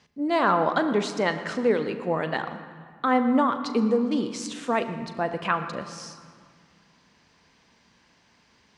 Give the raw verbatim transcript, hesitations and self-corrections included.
Now, understand clearly, Coronel. I'm not in the least frightened by the Countess.